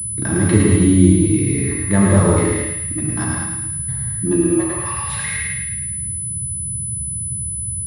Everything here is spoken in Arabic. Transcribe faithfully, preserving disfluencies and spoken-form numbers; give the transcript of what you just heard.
الأماكن دي جامدة أوي من من من وجهة نظري.